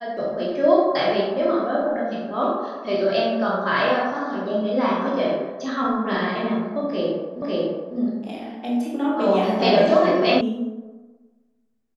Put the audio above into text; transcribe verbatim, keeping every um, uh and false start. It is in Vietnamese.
Ờ, chuẩn bị trước, tại vì nếu mà với một đơn hàng lớn thì tụi em cần phải, ơ, có thời gian để làm á chị, chứ hông là em làm hông có kịp, kịp. Ừm. À, em take note về Ừ, nhà thì đợt để trước thì tụi em đi